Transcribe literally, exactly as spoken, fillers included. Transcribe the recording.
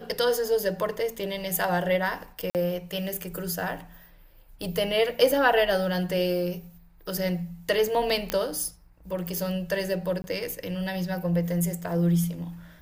todos esos deportes tienen esa barrera que tienes que cruzar y tener esa barrera durante, o sea, en tres momentos, porque son tres deportes, en una misma competencia está durísimo.